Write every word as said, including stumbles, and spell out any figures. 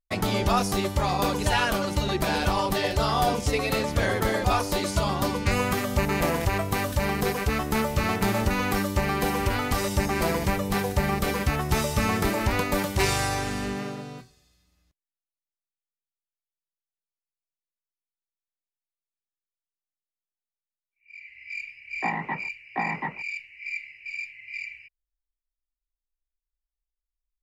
Frankie Bossy Frog, he sat on his lily pad all day long, singing his very, very bossy song.